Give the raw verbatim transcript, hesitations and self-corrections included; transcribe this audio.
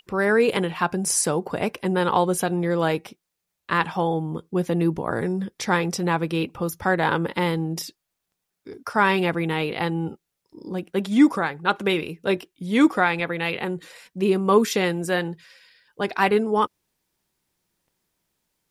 temporary and it happens so quick. And then all of a sudden you're like at home with a newborn trying to navigate postpartum and crying every night, and like like you crying, not the baby, like you crying every night, and the emotions, and like I didn't want